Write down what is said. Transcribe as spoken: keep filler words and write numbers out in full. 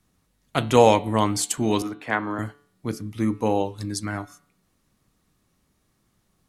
A dog runs towards the camera with a blue ball in his mouth.